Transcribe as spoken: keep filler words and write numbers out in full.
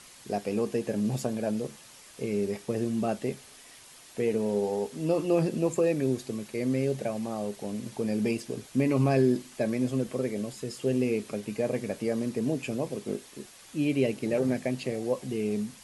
la pelota y terminó sangrando eh, después de un bate. Pero no, no, no fue de mi gusto, me quedé medio traumado con, con el béisbol. Menos mal, también es un deporte que no se suele practicar recreativamente mucho, ¿no? Porque ir y alquilar una cancha de, de